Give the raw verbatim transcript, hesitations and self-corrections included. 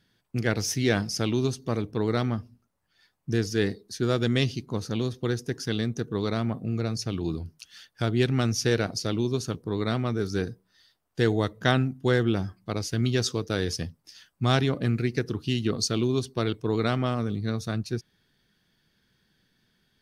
García, saludos para el programa desde Ciudad de México. Saludos por este excelente programa. Un gran saludo. Javier Mancera, saludos al programa desde Tehuacán, Puebla, para Semillas J S. Mario Enrique Trujillo, saludos para el programa del ingeniero Sánchez.